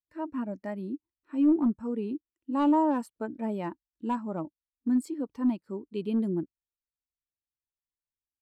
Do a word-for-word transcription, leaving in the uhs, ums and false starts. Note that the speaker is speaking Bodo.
सा भारतारि हायुं अनफावरि लाला राजपत रायआ लाहौरआव मोनसे होबथानायखौ दैदेनदोंमोन।